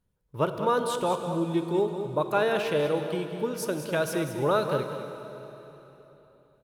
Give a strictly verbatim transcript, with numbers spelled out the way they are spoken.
वर्तमान स्टॉक मूल्य को बकाया शेयरों की कुल संख्या से गुणा करके